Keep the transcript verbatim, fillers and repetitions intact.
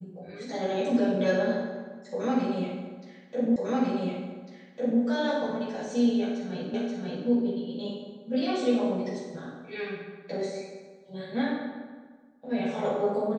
Gitu, standarnya itu ganda banget. Seumpama gini ya, seumpama gini ya, terbukalah komunikasi yang sama ibu, sama ibu ini ini. Beliau sering ngomong gitu sama aku. Hmm. Terus gimana? Oh ya, kalau berkomunikasi